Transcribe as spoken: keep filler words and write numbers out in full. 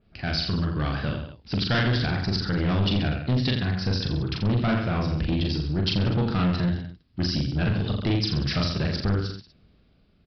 Casper McGraw-Hill. Subscribers to Access Cardiology have instant access to over twenty-five thousand pages of rich medical content, receive medical updates from trusted experts,